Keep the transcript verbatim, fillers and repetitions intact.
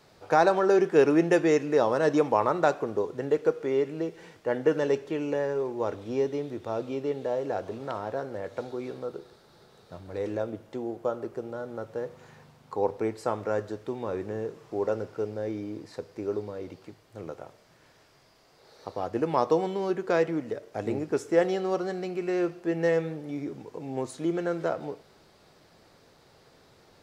കാലമുള്ള ഒരു കെറിവിൻ്റെ പേരിൽ അവനധികം പണം ഉണ്ടാക്കുന്നുണ്ടോ? ഇതിൻ്റെയൊക്കെ പേരിൽ രണ്ട് നിലയ്ക്കുള്ള വർഗീയതയും വിഭാഗീയതയും ഉണ്ടായാൽ അതിൽ നിന്ന് ആരാ നേട്ടം കൊയ്യുന്നത്? നമ്മളെല്ലാം വിറ്റുപോക്കാൻ നിൽക്കുന്ന ഇന്നത്തെ കോർപ്പറേറ്റ് സാമ്രാജ്യത്തും അതിന് കൂടെ നിൽക്കുന്ന ഈ ശക്തികളുമായിരിക്കും എന്നുള്ളതാണ്. അപ്പോൾ അതിൽ മതമൊന്നും ഒരു കാര്യമില്ല. അല്ലെങ്കിൽ ക്രിസ്ത്യാനി എന്ന് പറഞ്ഞിട്ടുണ്ടെങ്കിൽ പിന്നെ ഈ മുസ്ലിമിനെന്താ